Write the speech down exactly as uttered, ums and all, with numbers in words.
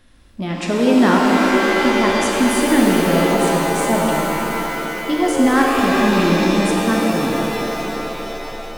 Naturally enough, perhaps considering the will as the subject, he has not put the meaning in his confidence.